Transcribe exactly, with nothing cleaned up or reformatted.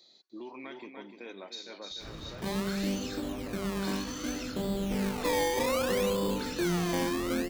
L'urna que conté la seva cendra.